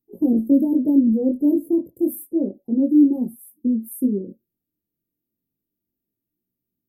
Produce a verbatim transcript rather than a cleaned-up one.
Caiff ei ddarganfod ger siop Tesco yn y ddinas ddydd Sul.